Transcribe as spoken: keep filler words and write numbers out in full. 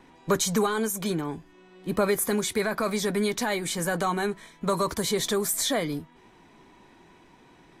bo ci Dwan zginął. I powiedz temu śpiewakowi, żeby nie czaił się za domem, bo go ktoś jeszcze ustrzeli.